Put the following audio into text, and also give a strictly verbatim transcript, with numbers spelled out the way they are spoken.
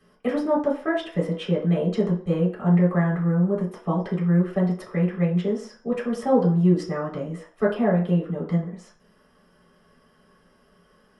It was not the first visit she had made to the big underground room with its vaulted roof and its great ranges, which were seldom used nowadays, for Kara gave no dinners.